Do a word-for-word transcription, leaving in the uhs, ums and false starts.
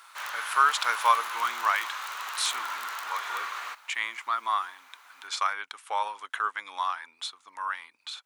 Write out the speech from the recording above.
At first I thought of going right, but soon, luckily, changed my mind and decided to follow the curving lines of the moraines.